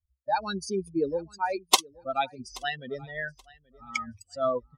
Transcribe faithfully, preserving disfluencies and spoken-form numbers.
That one seems to be a little tight, but I can slam it in there. Um, so